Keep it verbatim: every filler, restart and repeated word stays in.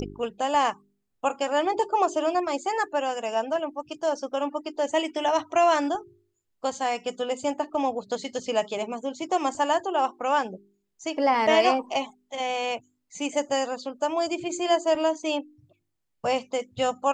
dificulta la, porque realmente es como hacer una maicena, pero agregándole un poquito de azúcar, un poquito de sal y tú la vas probando, cosa de que tú le sientas como gustosito, si la quieres más dulcita, más salada, tú la vas probando. Sí, Claro, pero es, este, si se te resulta muy difícil hacerlo así, pues este, yo por